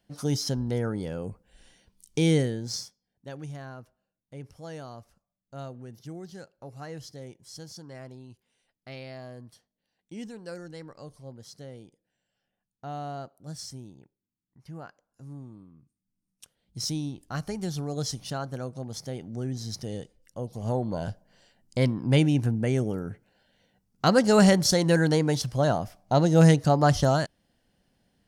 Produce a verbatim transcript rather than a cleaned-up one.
likely scenario is that we have a playoff uh, with Georgia, Ohio State, Cincinnati, and either Notre Dame or Oklahoma State. Uh, let's see. Do I? Hmm. You see, I think there's a realistic shot that Oklahoma State loses to Oklahoma, and maybe even Baylor. I'm gonna go ahead and say Notre Dame makes the playoff. I'm gonna go ahead and call my shot.